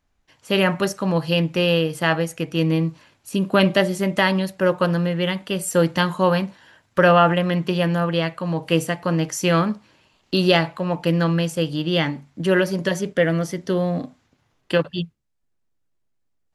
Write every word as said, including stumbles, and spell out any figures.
Serían pues como gente, sabes, que tienen cincuenta sesenta años, pero cuando me vieran que soy tan joven, probablemente ya no habría como que esa conexión y ya como que no me seguirían. Yo lo siento así, pero no sé tú qué opinas.